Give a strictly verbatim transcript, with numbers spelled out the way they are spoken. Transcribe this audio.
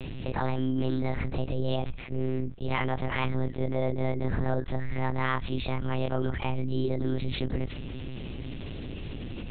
is dit alleen minder gedetailleerd. Mm, ja, dat er eigenlijk de, de, de, de grote gradaties, zeg maar. Je hebt ook nog R die, dat noemen ze super